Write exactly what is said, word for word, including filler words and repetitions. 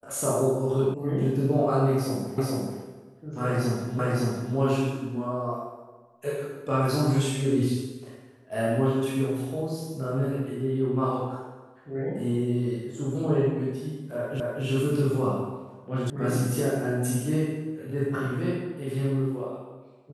Ça re re Oui. je te donne un exemple exemple. Par OK. exemple par exemple, moi je moi, heu, par exemple, je suis en Égypte. Heu, moi je suis en France, ma mère elle est au Maroc Oui. et souvent elle me dit, heu: «Je veux te voir». Moi je dis: Oui. «Vas-y tiens un ticket d'aide privée et viens me voir».